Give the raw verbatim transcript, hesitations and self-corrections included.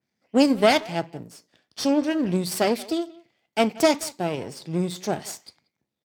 When that happens, children lose safety and taxpayers lose trust.